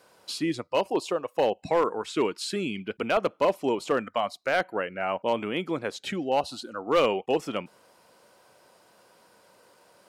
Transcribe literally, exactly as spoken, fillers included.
season, Buffalo's starting to fall apart, or so it seemed, but now that Buffalo is starting to bounce back right now, while New England has two losses in a row, both of them